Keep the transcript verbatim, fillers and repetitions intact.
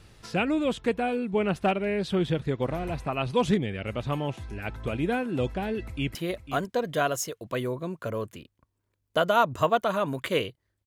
Saludos, ¿qué tal? Buenas tardes, soy Sergio Corral. Hasta las dos y media repasamos la actualidad local y... अन्तर्जालस्य उपयोगं करोति तदा भवतः मुखे